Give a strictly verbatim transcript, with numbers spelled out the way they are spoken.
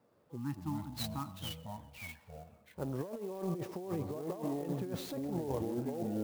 little and stature. And running on before he got up into a sycamore.